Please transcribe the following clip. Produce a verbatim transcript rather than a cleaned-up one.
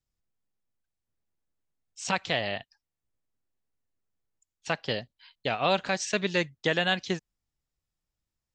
Sake. Sake. Ya ağır kaçsa bile gelen herkes